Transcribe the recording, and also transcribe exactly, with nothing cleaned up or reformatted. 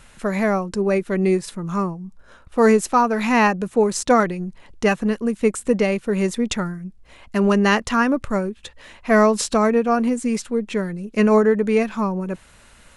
for Harold to wait for news from home, for his father had, before starting, definitely fixed the day for his return, and when that time approached, Harold started on his eastward journey in order to be at home at a